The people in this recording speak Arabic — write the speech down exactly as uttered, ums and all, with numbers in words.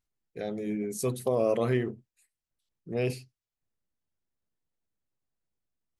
يعني صدفة رهيبة. ماشي.